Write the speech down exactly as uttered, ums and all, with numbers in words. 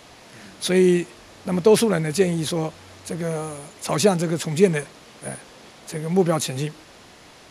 所以那么多数人呢建议说，这个朝向这个重建的，呃，这个目标前进。